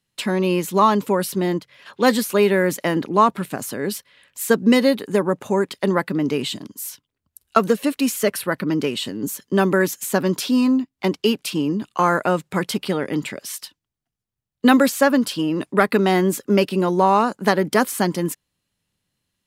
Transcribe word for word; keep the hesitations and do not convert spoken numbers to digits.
attorneys, law enforcement, legislators, and law professors submitted their report and recommendations. Of the fifty-six recommendations, numbers seventeen and eighteen are of particular interest. Number seventeen recommends making a law that a death sentence